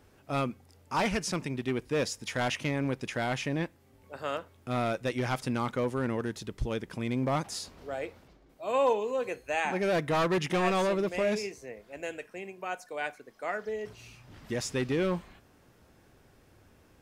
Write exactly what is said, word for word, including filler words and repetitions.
Um, I had something to do with this, the trash can with the trash in it. Uh-huh. Uh, that you have to knock over in order to deploy the cleaning bots. Right. Oh, look at that. Look at that garbage going That's all over the place. Amazing. And then the cleaning bots go after the garbage. Yes, they do.